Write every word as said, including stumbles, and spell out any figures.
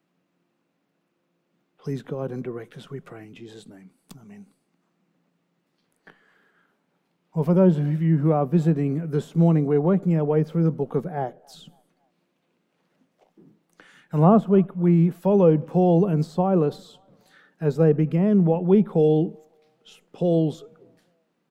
Please guide and direct us, we pray in Jesus' name. Amen. Well, for those of you who are visiting this morning, we're working our way through the book of Acts. And last week we followed Paul and Silas as they began what we call Paul's